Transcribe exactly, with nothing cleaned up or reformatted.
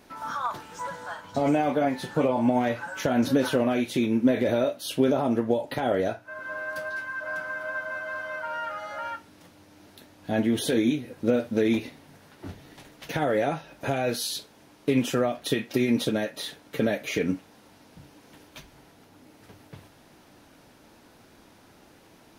I'm now going to put on my transmitter on eighteen megahertz with a one hundred watt carrier, and you'll see that the carrier has interrupted the internet connection.